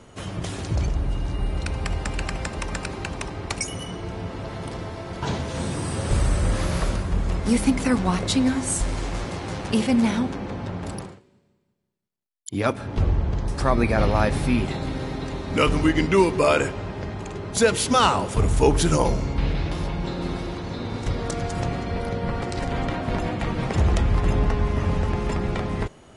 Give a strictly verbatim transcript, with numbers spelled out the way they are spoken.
You think they're watching us? Even now? Yup. Probably got a live feed. Nothing we can do about it. Except smile for the folks at home.